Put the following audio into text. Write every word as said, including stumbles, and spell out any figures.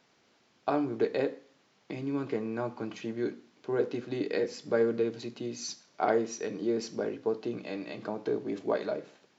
armed with the App anyone can now contribute proactively as biodiversity's eyes and ears by reporting an encounter with wildlife